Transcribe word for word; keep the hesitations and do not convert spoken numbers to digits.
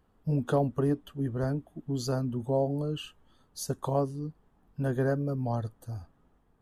Um cão preto e branco usando golas sacode na grama morta.